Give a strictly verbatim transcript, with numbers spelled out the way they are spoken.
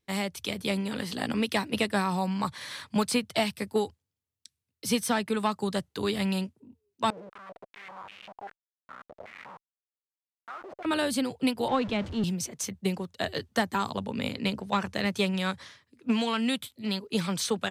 hetki, että jengi oli silleen, no mikä, mikäköhän homma. Mutta sitten ehkä kun, sit sai kyllä vakuutettua jengin. Mä löysin niinku oikeat ihmiset sit niinku, äh, tätä albumia niinku varten, että jengi on, mulla on nyt niinku ihan super